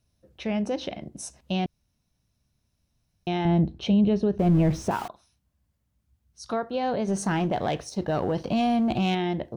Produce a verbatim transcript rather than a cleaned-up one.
transitions and, and changes within yourself. Scorpio is a sign that likes to go within and